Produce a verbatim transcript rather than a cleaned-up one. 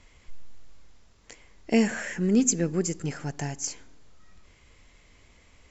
эх мне тебя будет не хватать